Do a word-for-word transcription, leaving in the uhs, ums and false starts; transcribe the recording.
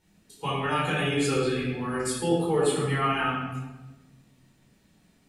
Well, we're not going to use those anymore. It's full course from here on out.